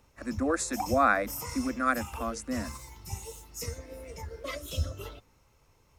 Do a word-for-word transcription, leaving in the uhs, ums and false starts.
Had the door stood wide, he would not have paused then.